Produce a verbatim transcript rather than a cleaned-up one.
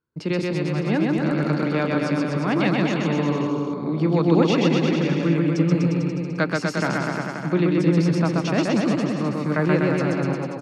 Интересный момент, на который я обратила внимание, что у его дочери были введены, как сестра, были введены в состав участников в феврале двадцатого года.